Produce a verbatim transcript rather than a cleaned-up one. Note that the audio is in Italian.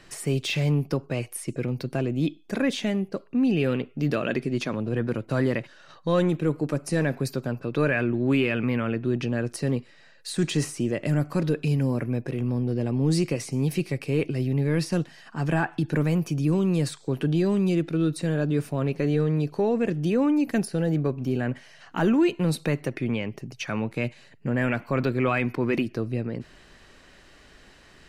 seicento pezzi per un totale di trecento milioni di dollari, che diciamo dovrebbero togliere ogni preoccupazione a questo cantautore, a lui e almeno alle due generazioni successive. È un accordo enorme per il mondo della musica e significa che la Universal avrà i proventi di ogni ascolto, di ogni riproduzione radiofonica, di ogni cover, di ogni canzone di Bob Dylan. A lui non spetta più niente, diciamo che non è un accordo che lo ha impoverito, ovviamente.